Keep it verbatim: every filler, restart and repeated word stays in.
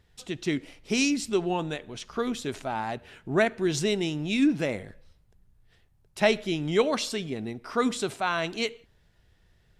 substitute. He's the one that was crucified, representing you there, taking your sin and crucifying it.